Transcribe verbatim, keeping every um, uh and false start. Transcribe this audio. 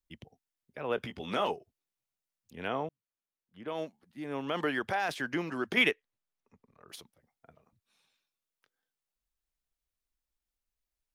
people. You got to let people know, you know, you don't, you know, remember your past, you're doomed to repeat it or something. I don't know.